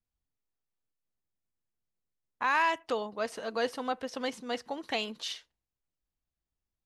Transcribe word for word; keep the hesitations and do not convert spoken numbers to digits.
Ah, tô. Agora, agora eu sou uma pessoa mais, mais contente.